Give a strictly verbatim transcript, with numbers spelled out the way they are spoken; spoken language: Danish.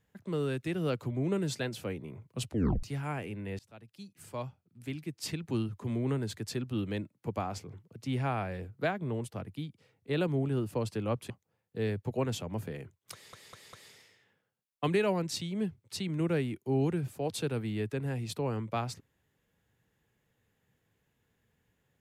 med det, der hedder Kommunernes Landsforening. Og de har en strategi for, hvilke tilbud kommunerne skal tilbyde mænd på barsel. Og de har øh, hverken nogen strategi eller mulighed for at stille op til øh, på grund af sommerferie. Om lidt over en time, ti minutter i otte, fortsætter vi øh, den her historie om barsel.